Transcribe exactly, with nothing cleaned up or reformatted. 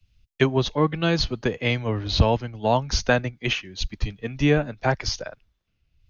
It was organized with the aim of resolving long-standing issues between India and Pakistan.